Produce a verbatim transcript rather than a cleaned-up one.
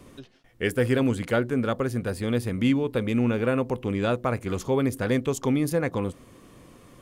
Esta gira musical tendrá presentaciones en vivo, también una gran oportunidad para que los jóvenes talentos comiencen a conocer